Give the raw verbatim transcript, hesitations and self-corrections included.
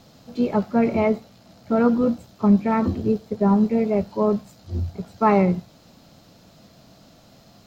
This bankruptcy occurred as Thorogood's contract with Rounder Records expired.